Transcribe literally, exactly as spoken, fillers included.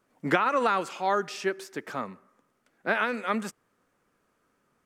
God allows hardships to come. I'm, I'm just